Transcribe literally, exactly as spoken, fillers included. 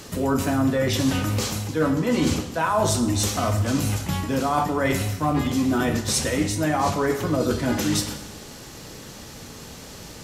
Ford Foundation. There are many thousands of them that operate from the United States, and they operate from other countries